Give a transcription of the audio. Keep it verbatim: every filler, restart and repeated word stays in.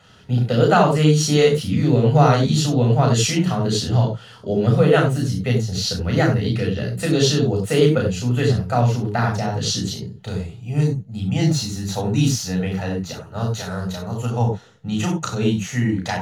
你得到这一些体育文化、艺术文化的熏陶的时候，我们会让自己变成什么样的一个人？这个是我这一本书最想告诉大家的事情。对，因为里面其实从历史那边开始讲，然后讲讲到最后，你就可以去感